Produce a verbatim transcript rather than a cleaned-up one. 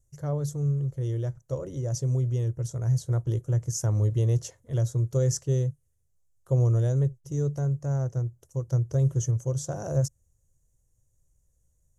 Cabo es un increíble actor y hace muy bien el personaje. Es una película que está muy bien hecha. El asunto es que como no le han metido tanta, tan- for- tanta inclusión forzada,